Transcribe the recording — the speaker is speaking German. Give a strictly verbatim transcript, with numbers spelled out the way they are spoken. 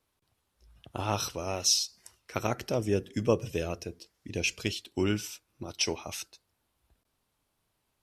Ach was, Charakter wird überbewertet, widerspricht Ulf machohaft.